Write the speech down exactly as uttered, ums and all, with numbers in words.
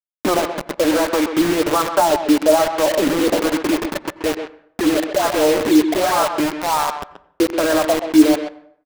non è arrivato i primi vantaggi, peraltro è l'unico per il mercato, il quarto, questa nella partita.